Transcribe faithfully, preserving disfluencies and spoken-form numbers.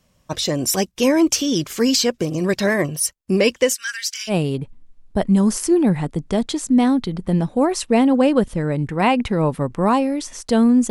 Options like guaranteed free shipping and returns. Make this Mother's Day. But no sooner had the Duchess mounted than the horse ran away with her and dragged her over briars, stones,